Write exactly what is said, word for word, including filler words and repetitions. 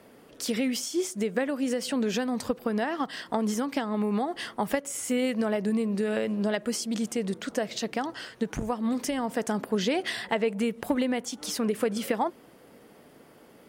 qui réussissent des valorisations de jeunes entrepreneurs en disant qu'à un moment, en fait, c'est dans la donnée de, dans la possibilité de tout à chacun de pouvoir monter en fait un projet avec des problématiques qui sont des fois différentes.